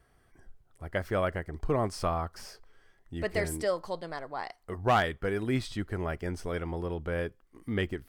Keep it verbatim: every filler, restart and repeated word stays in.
Like, I feel like I can put on socks. You but can, they're still cold no matter what. Right, but at least you can, like, insulate them a little bit, make it